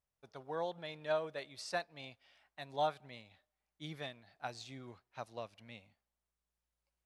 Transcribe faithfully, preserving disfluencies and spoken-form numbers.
that the world may know that you sent me and loved me, even as you have loved me.